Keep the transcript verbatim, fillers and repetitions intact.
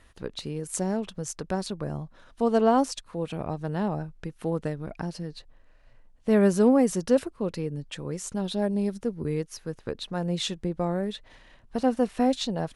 which he assailed Mister Butterwell for the last quarter of an hour before they were uttered. There is always a difficulty in the choice, not only of the words with which money should be borrowed, but of the fashion of